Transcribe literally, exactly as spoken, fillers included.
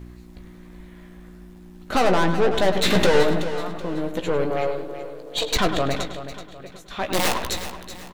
Caroline walked over to the door and took the corner of the drawing room. She tugged on it. It was tightly locked.